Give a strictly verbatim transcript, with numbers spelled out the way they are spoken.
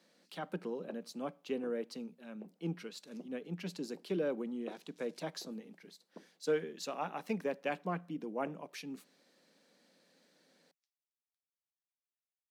capital and it's not generating um, interest. And, you know, interest is a killer when you have to pay tax on the interest. So so I, I think that that might be the one option